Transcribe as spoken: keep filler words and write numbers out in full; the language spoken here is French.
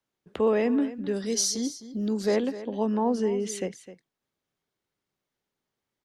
Poèmes, de récits, nouvelles, romans et essais.